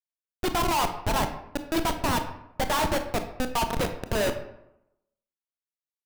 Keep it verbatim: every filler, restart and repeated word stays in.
ที่ต้องหลอกอะไรที่ต้องการจะได้เป็นผลตอบเกิด